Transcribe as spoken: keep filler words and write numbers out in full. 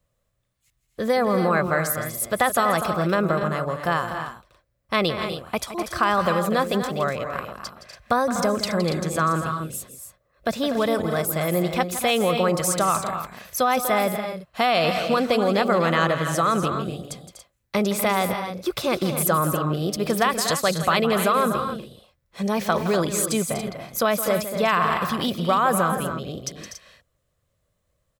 There were more verses, but that's all I could remember when I woke up. Anyway, I told Kyle there was nothing to worry about. Bugs don't turn into zombies. But he wouldn't listen, and he kept saying we're going to starve. So I said, hey, one thing we'll never run out of is zombie meat. And he said, you can't eat zombie meat because that's just like biting a zombie. And I felt really stupid. So I said, yeah, if you eat raw zombie meat.